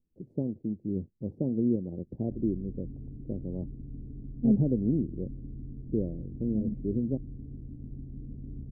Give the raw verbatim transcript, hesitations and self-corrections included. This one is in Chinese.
上星期我上个月买了 tablet 那个叫什么 iPad mini， 对，可以用学生照。